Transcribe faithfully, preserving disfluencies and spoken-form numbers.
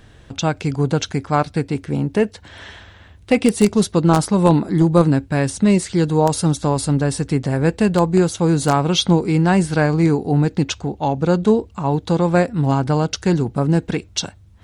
čak i gudački kvartet i kvintet, tek je ciklus pod naslovom Ljubavne pesme iz hiljadu osamsto osamdeset devete. dobio svoju završnu i najzreliju umetničku obradu autorove mladalačke ljubavne priče.